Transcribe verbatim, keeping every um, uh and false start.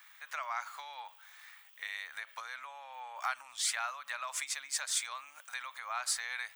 de trabajo eh, después de lo anunciado, ya la oficialización de lo que va a ser